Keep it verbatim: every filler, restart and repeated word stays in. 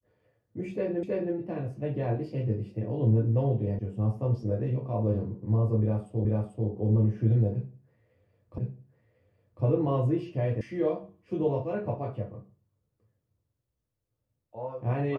Müşteriden müşteriden bir tanesi de geldi şey dedi işte oğlum ne oldu ya diyorsun hasta mısın dedi. Yok ablacığım mağaza biraz soğuk biraz soğuk ondan üşüdüm dedi. Kadın mağazayı şikayet ediyor. Şu dolaplara kapak yapın. Abi. Yani